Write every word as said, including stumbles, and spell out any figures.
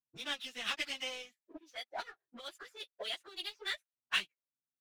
にまんきゅうせんはっぴゃくえんです。社長、もう少しお安くお願いします。はい。